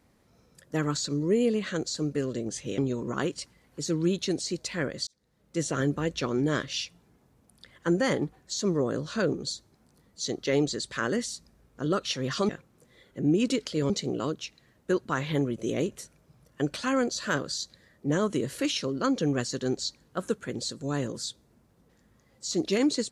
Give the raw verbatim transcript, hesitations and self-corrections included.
There are some really handsome buildings here. On your right is a Regency Terrace designed by John Nash. And then some royal homes. St James's Palace, a luxury hunter, immediately Hunting Lodge, built by Henry the Eighth, and Clarence House, now the official London residence of the Prince of Wales. St James's